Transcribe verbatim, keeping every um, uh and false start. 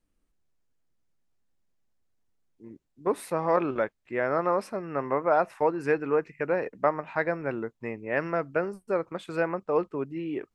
بص هقول لك، يعني انا مثلا لما ببقى قاعد فاضي زي دلوقتي كده بعمل حاجه من الاتنين: يا اما بنزل اتمشى زي ما انت قلت، ودي